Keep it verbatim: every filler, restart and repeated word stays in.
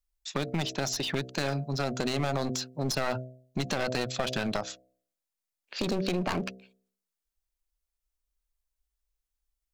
Es freut mich, dass ich heute unser Unternehmen und unser Mitarbeiter vorstellen darf. Vielen, vielen Dank.